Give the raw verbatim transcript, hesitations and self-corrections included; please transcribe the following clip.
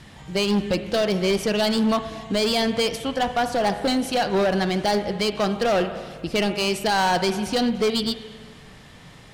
de inspectores de ese organismo mediante su traspaso a la Agencia Gubernamental de Control. Dijeron que esa decisión debilita